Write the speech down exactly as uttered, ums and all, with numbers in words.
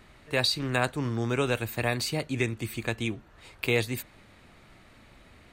té assignat un número de referència identificatiu, que és diferent